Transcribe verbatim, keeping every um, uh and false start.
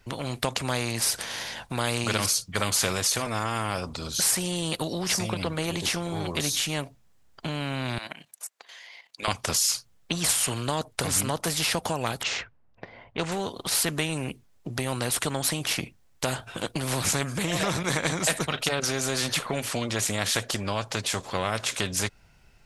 um toque mais, mais... Grãos, grãos selecionados. Sim, o último que eu Sim, tomei, ele tinha um, ele frutos, tinha um, notas. isso, notas, Uhum. notas de chocolate. Eu vou ser bem, bem honesto que eu não senti, tá? Eu vou ser bem É, é honesto. porque às vezes a gente confunde assim, acha que nota de chocolate quer dizer